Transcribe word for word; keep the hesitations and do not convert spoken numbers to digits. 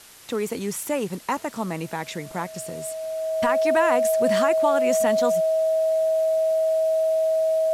that use safe and ethical manufacturing practices. Pack your bags with high-quality essentials